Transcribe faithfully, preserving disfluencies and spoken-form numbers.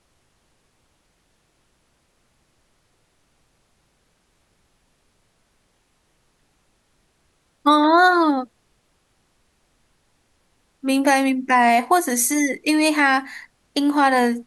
哦，明白明白，或者是因为它樱花的